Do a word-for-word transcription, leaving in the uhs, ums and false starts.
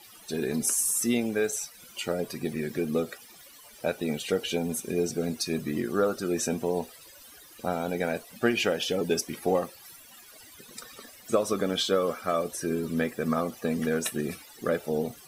in seeing this, try to give you a good look at the instructions. It is going to be relatively simple. Uh, and again, I'm pretty sure I showed this before. It's also going to show how to make the mount thing. There's the rifle